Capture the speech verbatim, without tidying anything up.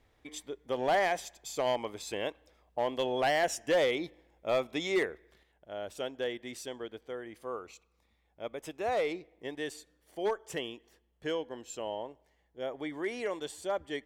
The, the last Psalm of Ascent on the last day of the year, uh, Sunday, December the thirty-first. Uh, but today, in this fourteenth Pilgrim Song, uh, we read on the subject